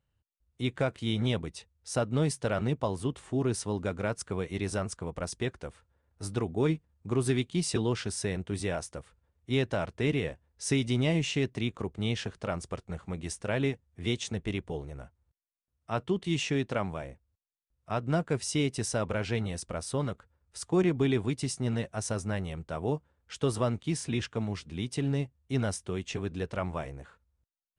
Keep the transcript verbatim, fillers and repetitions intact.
И как ей не быть, с одной стороны ползут фуры с Волгоградского и Рязанского проспектов, с другой — грузовики село шоссе энтузиастов, и эта артерия, соединяющая три крупнейших транспортных магистрали, вечно переполнена. А тут еще и трамваи. Однако все эти соображения спросонок вскоре были вытеснены осознанием того, что звонки слишком уж длительны и настойчивы для трамвайных.